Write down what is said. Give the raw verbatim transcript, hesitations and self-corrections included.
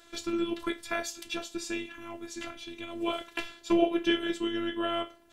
just a little quick test just to see how this is actually going to work. So what we'll do is we're going to grab